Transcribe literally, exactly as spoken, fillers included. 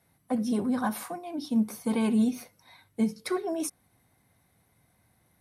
ad d-yawi ɣef unamek n tetrarit d tulmis